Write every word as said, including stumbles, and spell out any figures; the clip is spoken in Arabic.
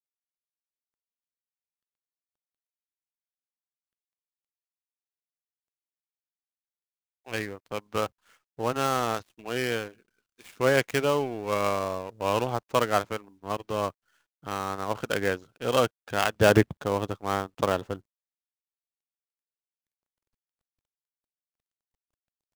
ايوه. طب وانا اسمه ايه شويه كده و... وهروح اتفرج على فيلم النهارده. انا واخد اجازه، ايه رايك اعدي عليك واخدك معايا نتفرج على فيلم؟